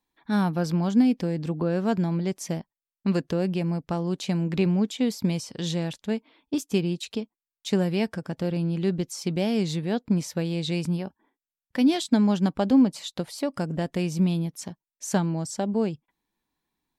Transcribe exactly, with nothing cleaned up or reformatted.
А, возможно, и то, и другое в одном лице. В итоге мы получим гремучую смесь жертвы, истерички, человека, который не любит себя и живет не своей жизнью. Конечно, можно подумать, что все когда-то изменится. Само собой.